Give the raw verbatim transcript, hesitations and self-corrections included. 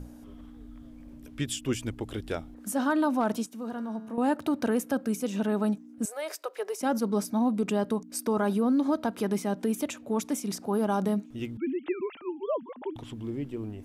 під штучне покриття. Загальна вартість виграного проекту – триста тисяч гривень. З них сто п'ятдесят з обласного бюджету, сто районного та п'ятдесят тисяч – кошти сільської ради. Якби такі гроші особливо виділені,